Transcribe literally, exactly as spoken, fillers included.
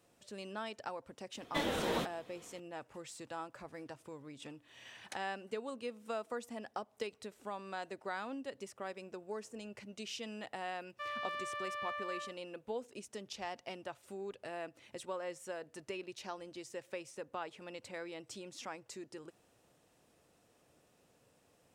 Night, our protection officer uh, based in uh, Port Sudan, covering Darfur region. Um, they will give uh, first-hand update from uh, the ground, describing the worsening condition um, of displaced population in both Eastern Chad and Darfur, uh, as well as uh, the daily challenges uh, faced by humanitarian teams trying to deliver.